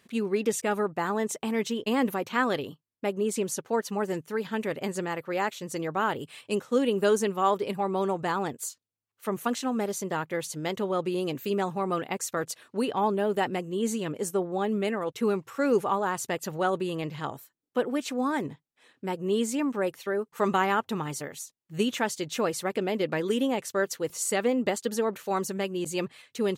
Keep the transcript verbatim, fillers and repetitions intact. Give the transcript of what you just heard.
you rediscover balance, energy, and vitality. Magnesium supports more than three hundred enzymatic reactions in your body, including those involved in hormonal balance. From functional medicine doctors to mental well-being and female hormone experts, we all know that magnesium is the one mineral to improve all aspects of well-being and health. But which one? Magnesium Breakthrough from Bioptimizers, the trusted choice recommended by leading experts with seven best-absorbed forms of magnesium to